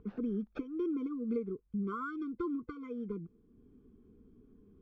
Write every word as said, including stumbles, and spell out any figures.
ಬರೀ ಚೆಂಡಿನ ಮೇಲೆ ಉಗ್ಳಿದ್ರು. ನಾನಂತೂ ಮುಟ್ಟಲ್ಲ ಈಗ.